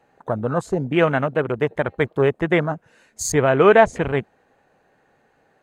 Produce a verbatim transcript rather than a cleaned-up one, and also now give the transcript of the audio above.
cuando no se envía una nota de protesta respecto de este tema, se valora, se re